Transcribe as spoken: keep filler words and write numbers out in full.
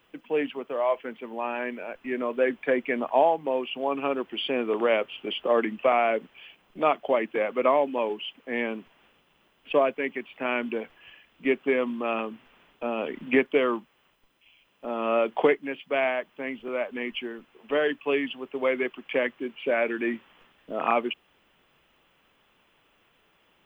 pleased with their offensive line. Uh, you know, they've taken almost one hundred percent of the reps, the starting five, not quite that, but almost. And so I think it's time to get them, um, uh, get their uh, quickness back, things of that nature. Very pleased with the way they protected Saturday. Uh, obviously,